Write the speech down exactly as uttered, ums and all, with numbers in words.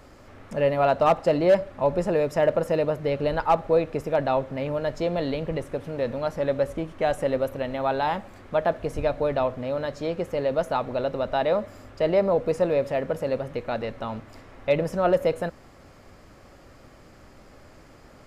रहने वाला। तो आप चलिए ऑफिशियल वेबसाइट पर सिलेबस देख लेना, अब कोई किसी का डाउट नहीं होना चाहिए। मैं लिंक डिस्क्रिप्शन दे दूंगा सिलेबस की कि क्या सिलेबस रहने वाला है, बट अब किसी का कोई डाउट नहीं होना चाहिए कि सिलेबस आप गलत बता रहे हो। चलिए मैं ऑफिशियल वेबसाइट पर सिलेबस दिखा देता हूँ। एडमिशन वाले सेक्शन